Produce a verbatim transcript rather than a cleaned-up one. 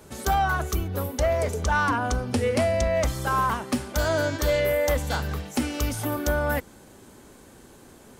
Sou assim tão besta, Andressa, Andressa, se isso não é...